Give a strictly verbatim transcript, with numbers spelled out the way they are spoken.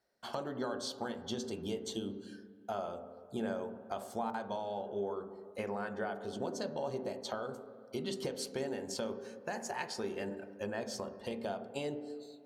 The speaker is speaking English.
hundred yard sprint just to get to, uh, you know, a fly ball or a line drive. Because once that ball hit that turf, it just kept spinning. So that's actually an, an excellent pickup. And